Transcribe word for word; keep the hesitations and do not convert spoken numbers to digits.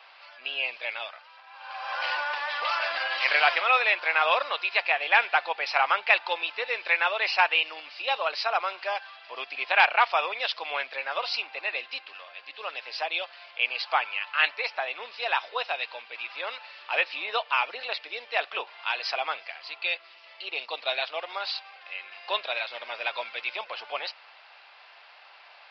ni entrenador. En relación a lo del entrenador, noticia que adelanta COPE Salamanca, el comité de entrenadores ha denunciado al Salamanca por utilizar a Rafa Dueñas como entrenador sin tener el título, el título necesario en España. Ante esta denuncia, la jueza de competición ha decidido abrir el expediente al club, al Salamanca. Así que ir en contra de las normas, en contra de las normas de la competición, pues supone